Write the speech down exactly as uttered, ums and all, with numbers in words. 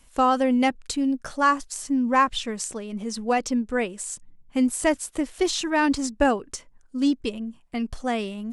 Father Neptune clasps him rapturously in his wet embrace, and sets the fish around his boat, leaping and playing.